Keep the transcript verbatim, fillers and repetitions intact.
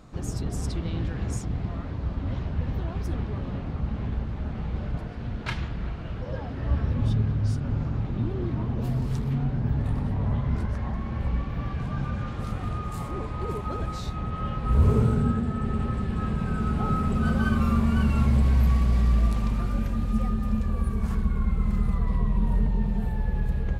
That's just too dangerous.